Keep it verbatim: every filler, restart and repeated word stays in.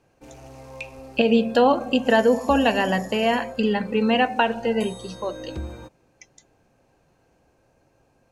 Editó y tradujo la Galatea y la primera parte del Quijote.